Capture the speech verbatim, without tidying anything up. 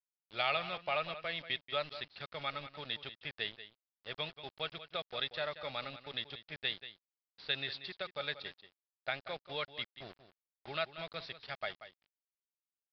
ଲାଳନ ପାଳନ ପାଇଁ ବିଦ୍ୱାନ ଶିକ୍ଷକମାନଙ୍କୁ ନିଯୁକ୍ତି ଦେଇ ଏବଂ ଉପଯୁକ୍ତ ପରିଚାରକମାନଙ୍କୁ ନିଯୁକ୍ତି ଦେଇ ସେ ନିଶ୍ଚିତ କଲେ ଯେ ତାଙ୍କ ପୁଅ ଟିପୁ ଗୁଣାତ୍ମକ ଶିକ୍ଷା ପାଇବ।